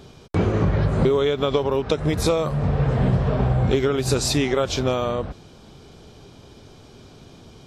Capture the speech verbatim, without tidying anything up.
Bila je jedna dobra utakmica, igrali se svi igrači na